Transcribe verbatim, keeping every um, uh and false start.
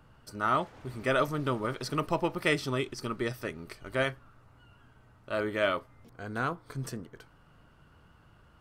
Now we can get it over and done with. It's going to pop up occasionally. It's going to be a thing, okay? There we go. And now, continued.